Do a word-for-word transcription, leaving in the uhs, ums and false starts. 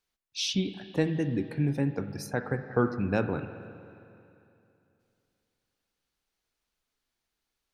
She attended the Convent of the Sacred Heart in Dublin.